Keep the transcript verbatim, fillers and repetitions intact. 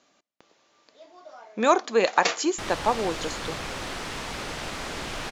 мертвые артиста по возрасту